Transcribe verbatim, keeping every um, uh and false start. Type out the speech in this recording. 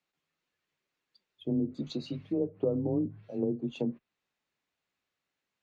Son équipe se situe actuellement en Ligue des champions.